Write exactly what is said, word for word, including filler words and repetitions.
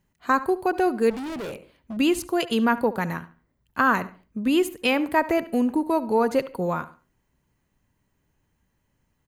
ᱦᱟᱹᱠᱩ ᱠᱚᱫᱚ ᱜᱟᱹᱰᱭᱟᱹ ᱨᱮ ᱵᱤᱥ ᱠᱚ ᱮᱢᱟ ᱠᱚ ᱠᱟᱱᱟ ᱟᱨ ᱵᱤᱥ ᱮᱢ ᱠᱟᱛᱮᱫ ᱩᱱᱠᱩ ᱠᱚ ᱜᱚᱡ ᱮᱫ ᱠᱚᱣᱟ ᱾